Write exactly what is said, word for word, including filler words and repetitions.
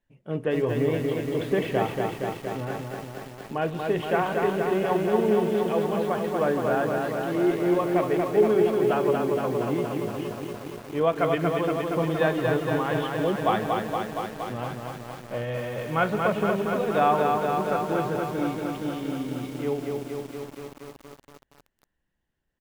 anteriormente no C Sharp, né? Mas o C Sharp tem alguns, algumas particularidades que eu acabei, como eu estudava no algoritmo, eu acabei me familiarizando mais com o Python. Né? É, mas eu achei muito legal, muita coisa que, que eu, eu, eu